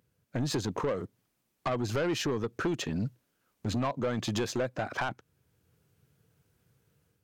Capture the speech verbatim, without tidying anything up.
and this is a quote, "I was very sure that Putin was not going to just let that happen.